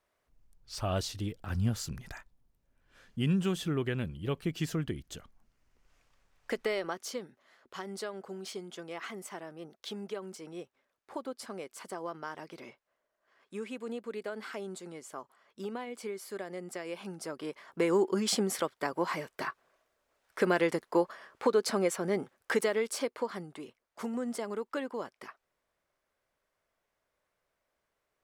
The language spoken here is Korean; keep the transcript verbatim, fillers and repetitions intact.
사실이 아니었습니다. 인조실록에는 이렇게 기술돼 있죠. 그때 마침 반정 공신 중에 한 사람인 김경징이 포도청에 찾아와 말하기를 유희분이 부리던 하인 중에서 이말질수라는 자의 행적이 매우 의심스럽다고 하였다. 그 말을 듣고 포도청에서는 그 자를 체포한 뒤 국문장으로 끌고 왔다.